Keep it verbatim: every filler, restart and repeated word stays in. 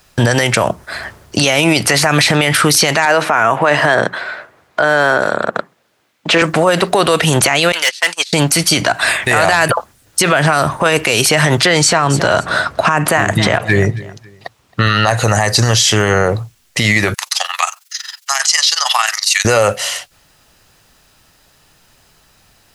的那种言语在他们身边出现，大家都反而会很呃就是不会过多评价，因为你的身体是你自己的，然后大家都基本上会给一些很正向的夸赞，这样。对，嗯，那可能还真的是地域的不同吧。那健身的话，你觉得